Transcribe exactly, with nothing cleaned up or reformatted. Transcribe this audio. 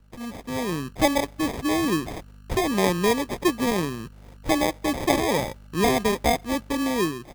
Smooth. Connect the smooth. Ten more minutes to go. Connect the sour. Level up with the news.